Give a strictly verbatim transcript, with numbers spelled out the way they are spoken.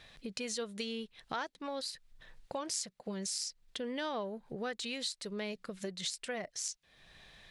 It is of the utmost consequence to know what use to make of the distress.